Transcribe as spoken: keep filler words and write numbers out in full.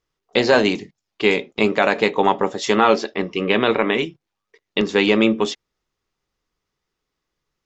És a dir, que, encara que com a professionals en tinguem el remei, ens veiem impossibilitats.